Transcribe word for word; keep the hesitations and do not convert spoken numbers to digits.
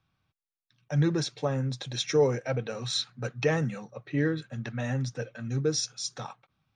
Anubis plans to destroy Abydos, but Daniel appears and demands that Anubis stop.